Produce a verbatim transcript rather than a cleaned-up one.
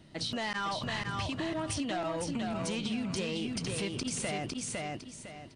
Now, now people want to know, did you date fifty Cent?